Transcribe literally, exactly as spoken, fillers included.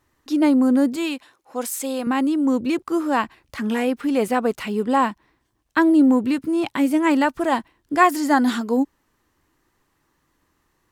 गिनाय मोनो दि हरसेमानि मोब्लिब गोहोआ थांलाय फैलाय जाबाय थायोब्ला आंनि मोब्लिबनि आइजें आइलाफोरा गाज्रि जानो हागौ।